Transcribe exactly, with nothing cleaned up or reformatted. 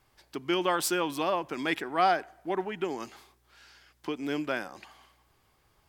to build ourselves up and make it right, what are we doing? Putting them down.